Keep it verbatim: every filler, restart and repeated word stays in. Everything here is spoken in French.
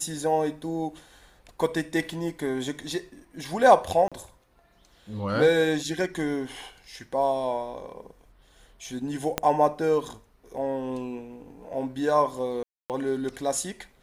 six ans et tout, côté technique, euh, j'ai- j'ai- je voulais apprendre, Ouais. mais je dirais que je suis pas. Je suis niveau amateur en, en billard, euh, le, le classique.